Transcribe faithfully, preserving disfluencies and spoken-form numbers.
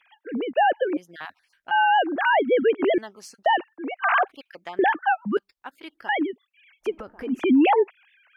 Не знаю. На государство Африка, да, вот африканец, типа континент,